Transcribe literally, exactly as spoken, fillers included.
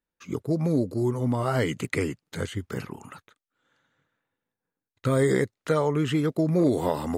joku muu kuin oma äiti keittäisi perunat. Tai että olisi joku muu hahmo